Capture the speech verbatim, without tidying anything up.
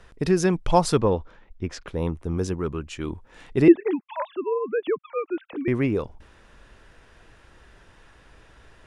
"It is impossible," exclaimed the miserable Jew. "It is impossible that your purpose can be real."